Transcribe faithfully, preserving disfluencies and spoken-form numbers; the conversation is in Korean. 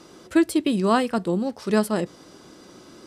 애플 티비 유아이가 너무 구려서